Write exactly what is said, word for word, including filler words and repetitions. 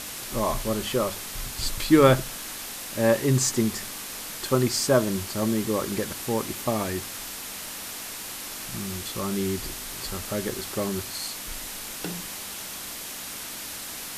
Oh, what a shot. It's pure uh, instinct. twenty-seven. So how many go I can get to forty-five? Mm, so I need... So if I get this brown, it's